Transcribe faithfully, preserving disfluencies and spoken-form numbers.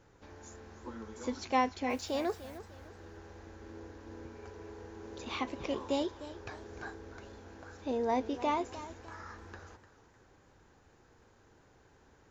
subscribe to our channel. So have a great day. I love you guys.